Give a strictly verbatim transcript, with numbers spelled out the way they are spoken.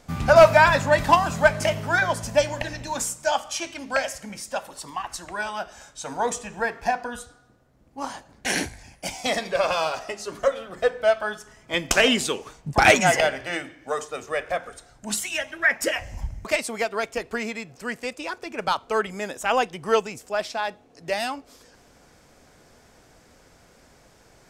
Hello guys, Ray Carnes, Rep-Tec Grills. Today we're going to do a stuffed chicken breast. It's going to be stuffed with some mozzarella, some roasted red peppers. What? and uh, and some roasted red peppers and basil. First thing I got to do, roast those red peppers. We'll see you at the Rec-Tec. Okay, so we got the Rec-Tec preheated three fifty. I'm thinking about thirty minutes. I like to grill these flesh side down.